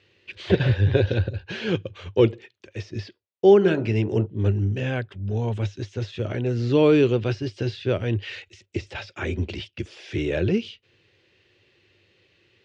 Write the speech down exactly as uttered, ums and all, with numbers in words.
Und es ist unangenehm und man merkt: „Boah, was ist das für eine Säure? Was ist das für ein ist ist das eigentlich gefährlich?“